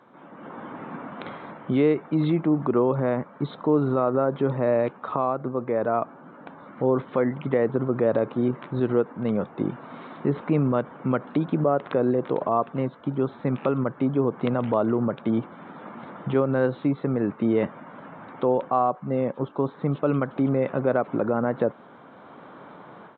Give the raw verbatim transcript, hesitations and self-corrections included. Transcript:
ये easy to grow है, इसको ज़्यादा जो है खाद वगैरह और फर्टिलाइज़र वगैरह की ज़रूरत नहीं होती। इसकी मिट्टी की बात कर ले तो आपने इसकी जो सिंपल मिट्टी जो होती है ना, बालू मिट्टी जो नर्सरी से मिलती है, तो आपने उसको सिंपल मिट्टी में अगर आप लगाना चाहते